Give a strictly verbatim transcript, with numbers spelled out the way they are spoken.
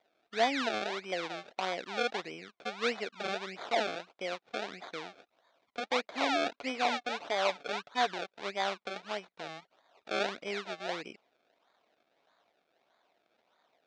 Young married ladies are at liberty to visit more than some of their acquaintances, but they cannot present themselves in public without their husband or an aged lady.